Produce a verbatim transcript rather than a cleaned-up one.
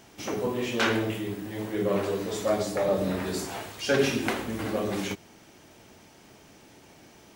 Proszę o podniesienie ręki. Dziękuję bardzo. Kto z Państwa radnych jest przeciw? Dziękuję bardzo.